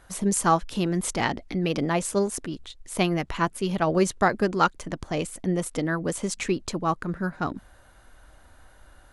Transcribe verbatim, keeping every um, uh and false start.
himself came instead and made a nice little speech, saying that Patsy had always brought good luck to the place and this dinner was his treat to welcome her home.